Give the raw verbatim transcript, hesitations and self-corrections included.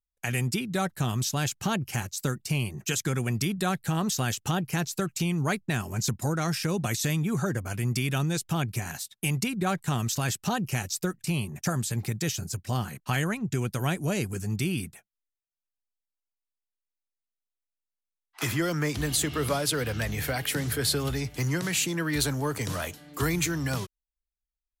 at Indeed.com slash Podcats thirteen. Just go to Indeed.com slash Podcats thirteen right now and support our show by saying you heard about Indeed on this podcast. Indeed.com slash Podcats thirteen. Terms and conditions apply. Hiring? Do it the right way with Indeed. If you're a maintenance supervisor at a manufacturing facility and your machinery isn't working right, Grainger knows